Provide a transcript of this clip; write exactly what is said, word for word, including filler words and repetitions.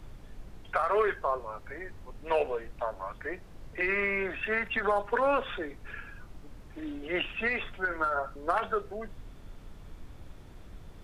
второй палаты, новой палаты. И все эти вопросы, естественно, надо будет